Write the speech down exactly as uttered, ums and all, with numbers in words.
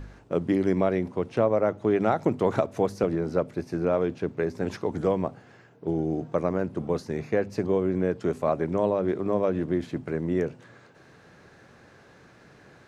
bili Marinko Čavara, koji je nakon toga postavljen za predsjedavajućeg predstavničkog doma u parlamentu Bosne i Hercegovine. Tu je Fadil Novavić, bivši premijer